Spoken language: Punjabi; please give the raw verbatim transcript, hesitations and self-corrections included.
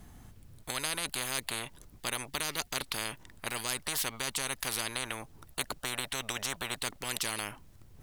ਉਹਨਾਂ ਨੇ ਕਿਹਾ ਕਿ ਪਰੰਪਰਾ ਦਾ ਅਰਥ ਹੈ ਰਵਾਇਤੀ ਸੱਭਿਆਚਾਰਕ ਖਜ਼ਾਨੇ ਨੂੰ ਇੱਕ ਪੀੜ੍ਹੀ ਤੋਂ ਦੂਜੀ ਪੀੜ੍ਹੀ ਤੱਕ ਪਹੁੰਚਾਉਣਾ।